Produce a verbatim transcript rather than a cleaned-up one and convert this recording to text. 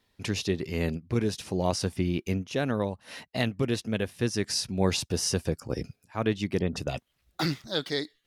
interested in Buddhist philosophy in general and Buddhist metaphysics more specifically. How did you get into that? Okay.